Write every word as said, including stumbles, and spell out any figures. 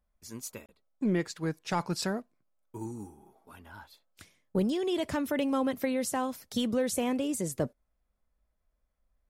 instead? Mixed with chocolate syrup? Ooh, why not? When you need a comforting moment for yourself, Keebler Sandies is the